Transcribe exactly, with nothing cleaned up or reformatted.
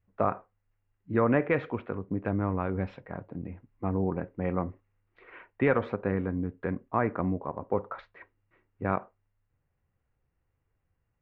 Mutta jo ne keskustelut, mitä me ollaan yhdessä käyty, niin mä luulen, että meillä on tiedossa teille nyt aika mukava podcasti. Ja